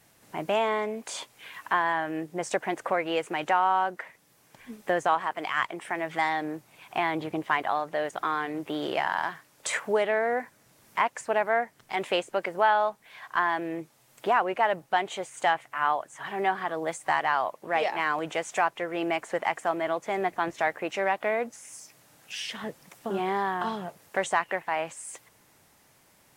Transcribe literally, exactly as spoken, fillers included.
my band. Um, Mister Prince Corgi is my dog. Those all have an at in front of them. And you can find all of those on the uh, Twitter, X, whatever, and Facebook as well. Um, yeah, we got a bunch of stuff out, so I don't know how to list that out right yeah. now. We just dropped a remix with X L Middleton that's on Star Creature Records. Shut the fuck yeah, up. For Sacrifice.